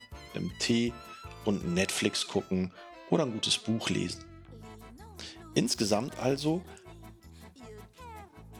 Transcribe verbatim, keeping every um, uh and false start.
im Tee und Netflix gucken oder ein gutes Buch lesen. Insgesamt also